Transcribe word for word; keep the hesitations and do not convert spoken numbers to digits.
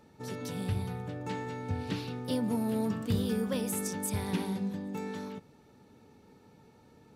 You can. It won't be wasted time.